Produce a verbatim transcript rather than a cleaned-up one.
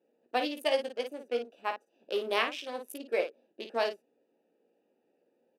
But he says that this has been kept a national secret because